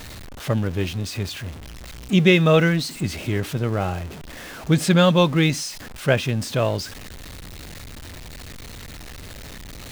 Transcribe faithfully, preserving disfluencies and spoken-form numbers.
from Revisionist History. eBay Motors is here for the ride. With some elbow grease, fresh installs,